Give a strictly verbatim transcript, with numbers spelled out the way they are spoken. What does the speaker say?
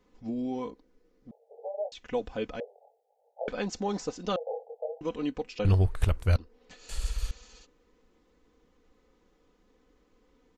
wo, ich glaube, halb, ein, halb eins morgens das Internet wird und die Bordsteine hochgeklappt werden.